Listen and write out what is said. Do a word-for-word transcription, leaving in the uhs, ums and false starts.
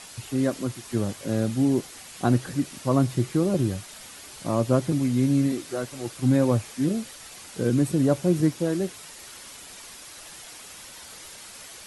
şey yapmak istiyorlar. Ee, bu hani klip falan çekiyorlar ya. Aa, zaten bu yeni yeni zaten oturmaya başlıyor. Ee, mesela yapay zeka ile